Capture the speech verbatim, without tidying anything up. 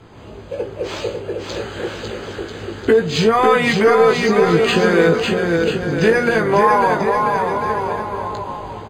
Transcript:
به جایی برسیم که دل ما